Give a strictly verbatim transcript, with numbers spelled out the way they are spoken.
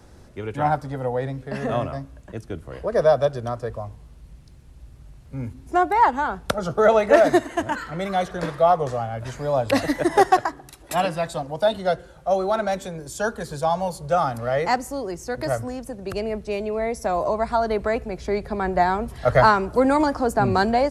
Give it a try. You don't have to give it a waiting period or anything? No, no. It's good for you. Look at that. That did not take long. Mm. It's not bad, huh? That was really good. I'm eating ice cream with goggles on. I just realized that. That is excellent. Well, thank you, guys. Oh, we want to mention Circus is almost done, right? Absolutely. Circus okay. leaves at the beginning of January, so over holiday break, make sure you come on down. Okay. Um, we're normally closed on mm. Mondays.